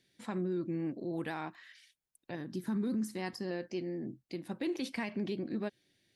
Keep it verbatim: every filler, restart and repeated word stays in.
Vermögen oder äh, die Vermögenswerte den, den Verbindlichkeiten gegenüber